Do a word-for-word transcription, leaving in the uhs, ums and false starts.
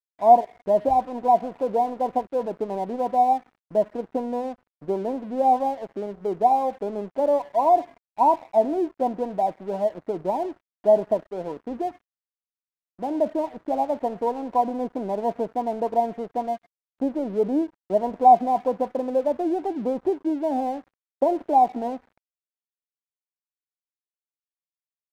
और कैसे आप इन क्लासेस को ज्वाइन कर सकते हो बच्चों, मैंने अभी बताया। डिस्क्रिप्शन में जो लिंक दिया हुआ है उस लिंक पे जाओ, पेमेंट करो और आप अर्ली चैंपियन बैच जो है उसे ज्वाइन कर सकते हो। ठीक है, देन बच्चों इसके अलावा control and coordination, nervous system, endocrine system है। ठीक है, ये भी इलेवेंथ क्लास में आपको चैप्टर मिलेगा। तो ये कुछ बेसिक चीजें हैं टेंथ क्लास में